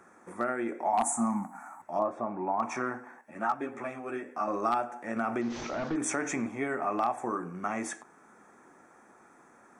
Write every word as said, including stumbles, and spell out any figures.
Very awesome, awesome launcher, and I've been playing with it a lot, and I've been I've been searching here a lot for nice